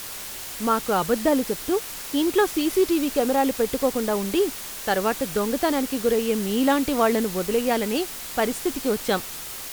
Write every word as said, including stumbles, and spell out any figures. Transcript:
మాకు అబద్ధాలు చెప్తూ ఇంట్లో సీసీటీవీ కెమెరాలు పెట్టుకోకుండా ఉండి, తర్వాత దొంగతనానికి గురయ్యే మీలాంటి వాళ్ళను వదిలెయ్యాలనే పరిస్థితికి వచ్చాం.